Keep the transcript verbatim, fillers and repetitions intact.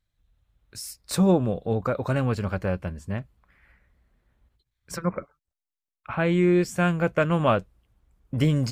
超もうおかお金持ちの方だったんですね。そのか俳優さん方の、まあ、隣人